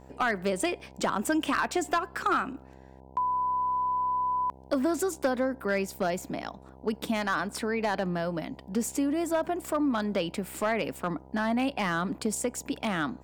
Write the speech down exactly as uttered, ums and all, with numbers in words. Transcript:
or visit johnson couches dot com. This is Daughter Grace voicemail. We can't answer it at the moment. The studio is open from Monday to Friday from nine a.m. to six p.m.